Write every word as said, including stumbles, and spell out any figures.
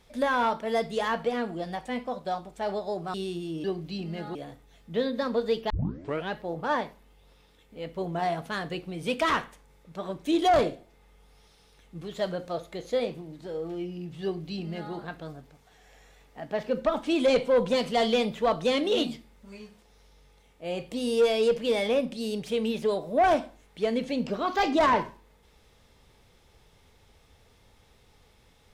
Là, elle a dit, ah ben oui, on a fait un cordon pour faire un roman. Ils ont dit, mais vous, de dans vos écarts, pour moi, et pour moi, enfin, avec mes écarts, pour filer. Vous ne savez pas ce que c'est, vous, ils vous ont dit, mais non. Vous ne répondez pas. Parce que pour filer, il faut bien que la laine soit bien mise. Oui. Et puis, il a pris la laine, puis il me s'est mis au roi, puis on a fait une grande agaille.